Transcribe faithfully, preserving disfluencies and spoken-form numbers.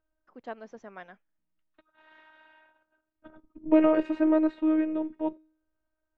escuchando esta semana? Bueno, esta semana estuve viendo un poco